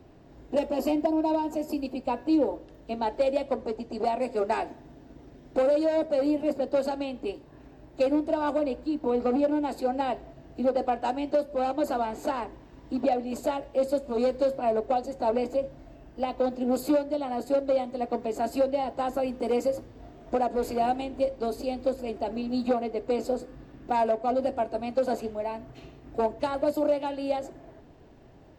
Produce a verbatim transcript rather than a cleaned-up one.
representan un avance significativo en materia de competitividad regional. Por ello debo pedir respetuosamente que en un trabajo en equipo el Gobierno Nacional y los departamentos podamos avanzar y viabilizar estos proyectos, para lo cual se establece la contribución de la Nación mediante la compensación de la tasa de intereses por aproximadamente doscientos treinta mil millones de pesos, para lo cual los departamentos asumirán con cargo a sus regalías